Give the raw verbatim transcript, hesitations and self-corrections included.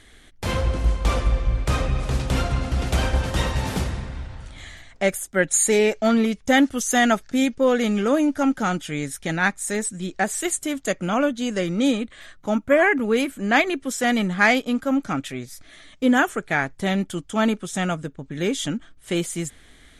Experts say only ten percent of people in low-income countries can access the assistive technology they need, compared with ninety percent in high-income countries. In Africa, ten to twenty percent of the population faces